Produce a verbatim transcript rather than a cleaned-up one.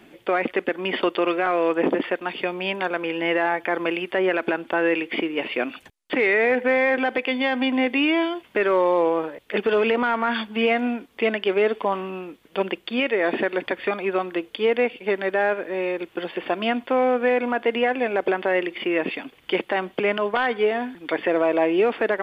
respecto a este permiso otorgado desde Sernageomin a la minera Carmelita y a la planta de lixiviación. Sí, es de la pequeña minería, pero el problema más bien tiene que ver con donde quiere hacer la extracción y donde quiere generar el procesamiento del material en la planta de lixiviación, que está en pleno valle, en reserva de la biosfera,